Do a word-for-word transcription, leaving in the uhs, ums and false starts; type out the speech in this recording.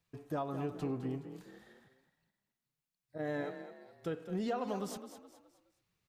dela no YouTube. É, e ela mandou